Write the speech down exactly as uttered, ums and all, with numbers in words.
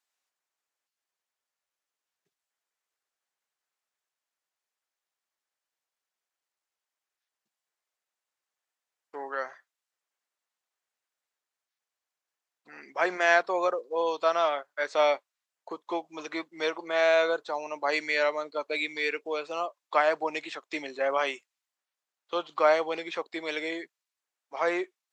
हो गया। हम्म, भाई मैं तो अगर वो होता ना ऐसा खुद को मतलब कि मेरे को मैं अगर चाहूँ ना भाई मेरा मन करता है कि मेरे को ऐसा ना गायब होने की शक्ति मिल जाए भाई। तो गायब होने की शक्ति मिल गई भाई